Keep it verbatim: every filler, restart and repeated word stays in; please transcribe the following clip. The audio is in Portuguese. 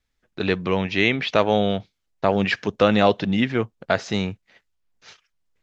do LeBron James, estavam estavam disputando em alto nível, assim,